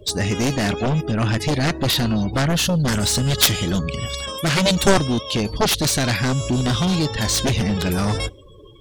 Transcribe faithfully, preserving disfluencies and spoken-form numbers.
مجتهده در قم به راحتی رد بشن و براشون مراسم چهلم گرفتن و همینطور بود که پشت سر هم دونه های تسبیح انقلاب